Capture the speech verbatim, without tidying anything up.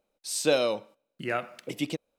So, yep. if you can